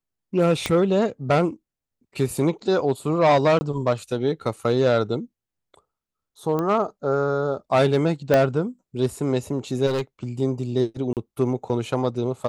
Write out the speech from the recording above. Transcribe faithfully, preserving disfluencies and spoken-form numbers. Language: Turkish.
Ya şöyle ben kesinlikle oturur ağlardım, başta bir kafayı yerdim. Sonra e, aileme giderdim. Resim mesim çizerek bildiğim dilleri unuttuğumu, konuşamadığımı